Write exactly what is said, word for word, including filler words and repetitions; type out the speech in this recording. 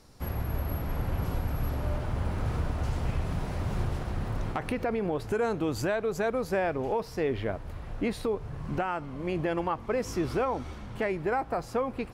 Aqui está me mostrando zero zero zero, ou seja, isso dá me dando uma precisão que a hidratação que